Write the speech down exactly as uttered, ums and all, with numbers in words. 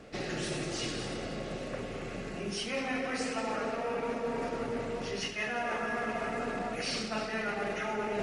Insieme a questo laboratorio si schierava e si battevano giovani